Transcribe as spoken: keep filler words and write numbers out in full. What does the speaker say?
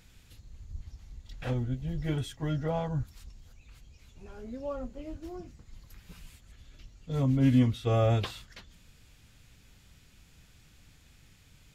Oh, did you get a screwdriver? No, you want a big one? A medium size.